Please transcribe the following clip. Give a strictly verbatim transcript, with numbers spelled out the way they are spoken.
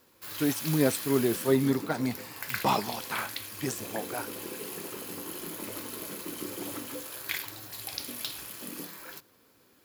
То есть мы отстроили своими руками болото без Бога.